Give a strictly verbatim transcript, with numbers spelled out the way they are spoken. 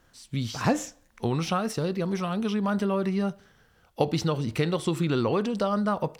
Wie ich, Was? Ohne Scheiß, ja, die haben mich schon angeschrieben, manche Leute hier. Ob ich noch, ich kenne doch so viele Leute da und da, ob